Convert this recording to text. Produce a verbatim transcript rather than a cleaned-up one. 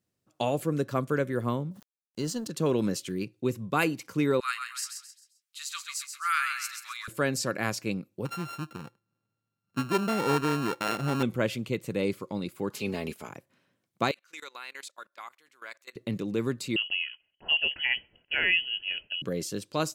all from the comfort of your home, isn't a total mystery with Byte clear aligners. Just don't be surprised if all your friends start asking, what's your secret? Begin by ordering your at-home impression kit today for only fourteen ninety-five dollars. Byte clear aligners are doctor-directed and delivered to your braces, plus